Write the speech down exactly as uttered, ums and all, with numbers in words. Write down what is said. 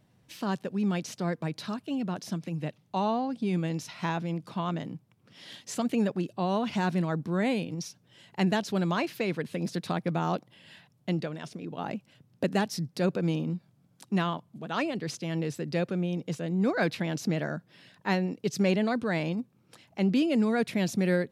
thought that we might start by talking about something that all humans have in common, something that we all have in our brains, and that's one of my favorite things to talk about, and don't ask me why, but that's dopamine. Now, what I understand is that dopamine is a neurotransmitter, and it's made in our brain, and being a neurotransmitter